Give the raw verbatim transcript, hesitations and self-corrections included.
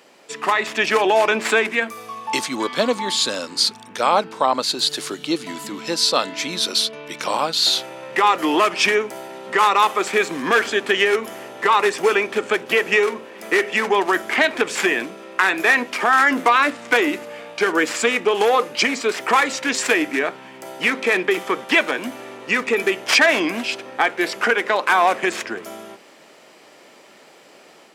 Christ is your Lord and Savior? If you repent of your sins, God promises to forgive you through His Son, Jesus, because God loves you. God offers His mercy to you. God is willing to forgive you if you will repent of sin and then turn by faith to receive the Lord Jesus Christ as Savior. You can be forgiven. You can be changed at this critical hour of history.